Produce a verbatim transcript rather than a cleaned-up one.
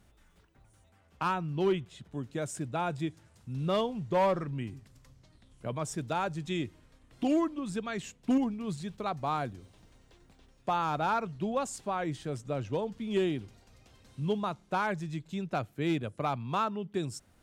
à noite, porque a cidade não dorme. É uma cidade de turnos e mais turnos de trabalho. Parar duas faixas da João Pinheiro numa tarde de quinta-feira para manutenção